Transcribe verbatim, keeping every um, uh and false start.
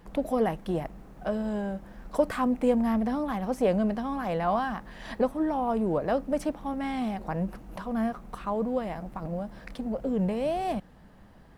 ทุกคนแหละเกลียดเออเขาทำเตรียมงานไปตั้งเท่าไหร่แล้วเขาเสียเงินไปตั้งเท่าไหร่แล้วอะแล้วเขารออยู่แล้วไม่ใช่พ่อแม่ขวัญเท่านั้นเขาด้วยอะฝั่งนู้นคิดว่าอื่นเด้